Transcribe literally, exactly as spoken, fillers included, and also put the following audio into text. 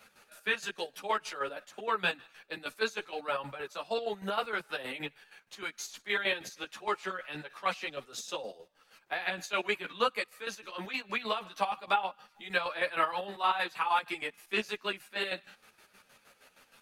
physical torture, that torment in the physical realm, but it's a whole nother thing to experience the torture and the crushing of the soul. And so we could look at physical, and we, we love to talk about, you know, in our own lives, how I can get physically fit.